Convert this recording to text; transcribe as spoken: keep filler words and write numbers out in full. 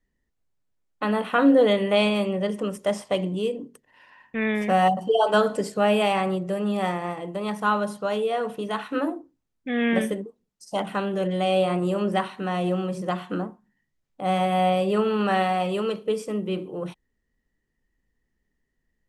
انا الحمد لله نزلت مستشفى جديد. امم. ففيها ضغط شوية، يعني الدنيا الدنيا صعبة شوية وفي زحمة. بس امم. الدنيا ماشية الحمد لله، يعني يوم زحمة يوم مش زحمة. آه يوم آه يوم البيشنت بيبقوا